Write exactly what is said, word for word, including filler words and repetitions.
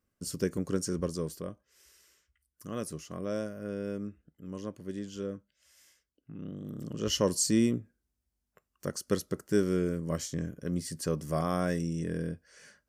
Więc tutaj konkurencja jest bardzo ostra. Ale cóż, ale yy, można powiedzieć, że, yy, że shortsy tak z perspektywy właśnie emisji C O dwa i yy,